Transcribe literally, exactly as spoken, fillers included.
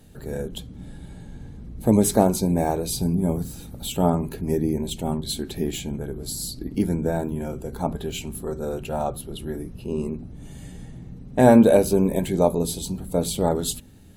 At, from Wisconsin-Madison, you know, with a strong committee and a strong dissertation, but it was, even then, you know, the competition for the jobs was really keen. And as an entry-level assistant professor, I was